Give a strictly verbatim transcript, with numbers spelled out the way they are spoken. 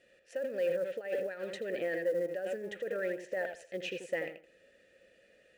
Suddenly her flight wound to an end in a dozen twittering steps, and she sank.